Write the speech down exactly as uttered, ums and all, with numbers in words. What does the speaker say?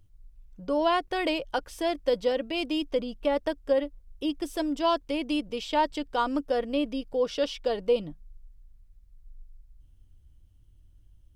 दोऐ धड़े अक्सर तजरबे दी तरीकै तक्कर इक समझौते दी दिशा च कम्म करने दी कोशश करदे न।